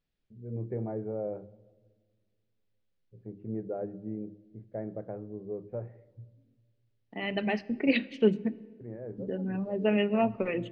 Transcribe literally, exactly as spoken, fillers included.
Eu não tenho mais a, essa intimidade de ficar indo pra casa dos outros, sabe? É, ainda mais com crianças, né? É, Já não é exatamente. mais a mesma coisa.